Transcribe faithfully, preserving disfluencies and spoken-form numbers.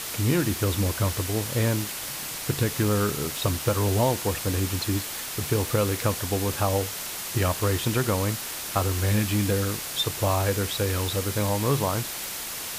community feels more comfortable, and particular some federal law enforcement agencies would feel fairly comfortable with how the operations are going, how they're managing their supply, their sales, everything along those lines.